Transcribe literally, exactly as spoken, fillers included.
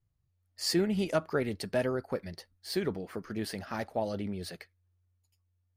Soon he upgraded to better equipment, suitable for producing high-quality music.